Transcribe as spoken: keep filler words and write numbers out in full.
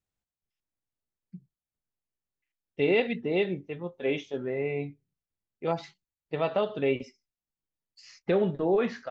Teve, teve, teve o três também. Eu acho que teve até o três. Tem um dois,